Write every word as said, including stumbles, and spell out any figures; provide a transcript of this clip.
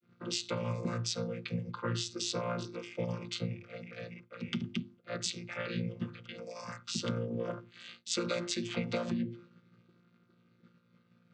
the Starlight's so we can increase the size of the font and, and, and, and add some padding or whatever you like. So, uh, so that's it for W.